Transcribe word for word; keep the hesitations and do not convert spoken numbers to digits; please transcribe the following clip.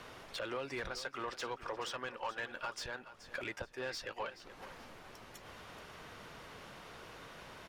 Txaloaldi errazak lortzeko proposamen honen atzean kalitatea zegoen.